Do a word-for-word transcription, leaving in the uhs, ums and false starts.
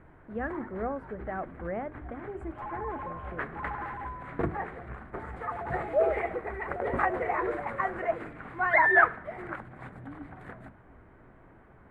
Young girls without bread, that is a terrible thing. Andrea, Andrea,